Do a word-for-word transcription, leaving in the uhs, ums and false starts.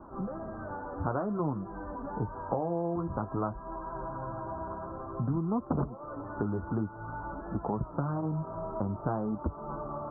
Had I known, it's always at last. Do not wait till it's late, because time and tide